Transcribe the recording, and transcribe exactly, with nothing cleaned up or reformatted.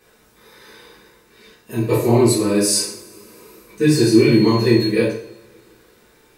And performance-wise, this is really one thing to get.